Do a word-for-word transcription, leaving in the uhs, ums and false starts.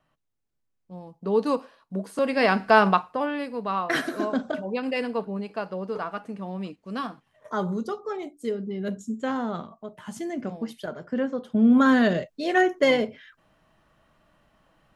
어, 너도 목소리가 약간 막 떨리고 막 어, 격양되는 거 보니까 너도 나 같은 경험이 있구나. 아, 무조건 있지, 언니. 나 진짜 어, 다시는 겪고 어, 싶지 않아. 그래서 정말 일할 어, 때